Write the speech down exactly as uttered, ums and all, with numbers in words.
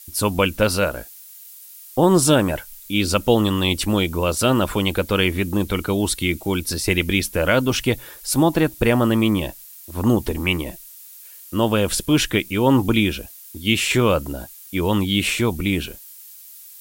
лицо Бальтазара. Он замер, и заполненные тьмой глаза, на фоне которой видны только узкие кольца серебристой радужки, смотрят прямо на меня, внутрь меня. Новая вспышка, и он ближе. Еще одна, и он еще ближе.